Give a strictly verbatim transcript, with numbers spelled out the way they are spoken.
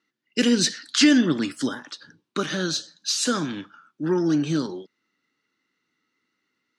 It is generally flat, but has some rolling hills.